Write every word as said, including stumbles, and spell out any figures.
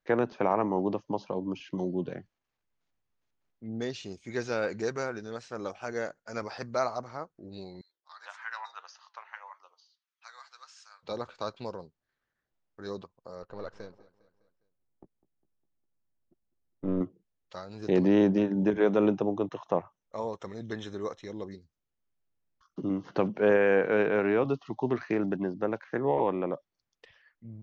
كانت في العالم موجودة في مصر أو مش موجودة يعني. ماشي، في كذا اجابه، لان مثلا لو حاجه انا بحب العبها وعارف حاجه واحده بس، اختار حاجه واحده بس. حاجه واحده بس هختار لك تعالى اتمرن رياضه، آه كمال اجسام. مم. تعالى ننزل هي تمرين. دي دي دي الرياضة اللي أنت ممكن تختارها. اه تمرين بنج دلوقتي، يلا بينا. مم. طب آه، آه، رياضة ركوب الخيل بالنسبة لك حلوة ولا لأ؟